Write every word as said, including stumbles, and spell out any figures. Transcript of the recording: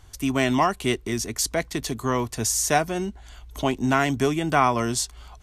S D WAN market is expected to grow to seven point nine billion dollars